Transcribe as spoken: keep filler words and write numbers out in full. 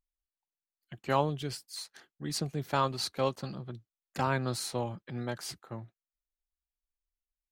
Archaeologists recently found the skeleton of a dinosaur in Mexico.